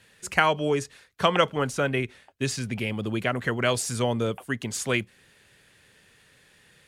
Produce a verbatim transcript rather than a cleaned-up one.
It's Cowboys coming up on Sunday. This is the game of the week. I don't care what else is on the freaking slate.